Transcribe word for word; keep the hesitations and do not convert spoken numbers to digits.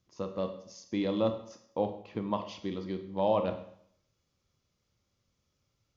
Så att, att spelet och hur matchbilden ska ut var det